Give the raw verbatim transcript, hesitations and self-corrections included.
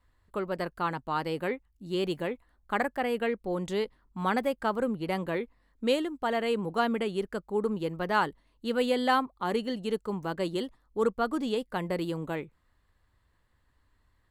கொள்வதற்கான பாதைகள், ஏரிகள், கடற்கரைகள் போன்று மனதைக் கவரும் இடங்கள் மேலும் பலரை முகாமிட ஈர்க்கக்கூடும் என்பதால் இவையெல்லாம் அருகில் இருக்கும் வகையில் ஒரு பகுதியைக் கண்டறியுங்கள்.